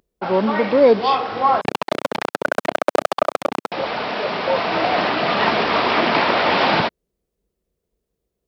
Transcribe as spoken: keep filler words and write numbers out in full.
Going to the bridge.